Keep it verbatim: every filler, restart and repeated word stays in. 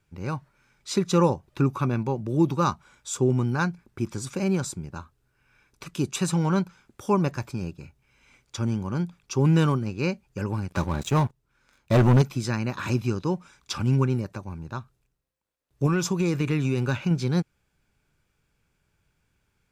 인데요. 실제로 들국화 멤버 모두가 소문난 비틀즈 팬이었습니다. 특히 최성호는 폴 맥카트니에게, 전인권은 존 레논에게 열광했다고 하죠. 앨범의 디자인의 아이디어도 전인권이 냈다고 합니다. 오늘 소개해드릴 유행가 행진은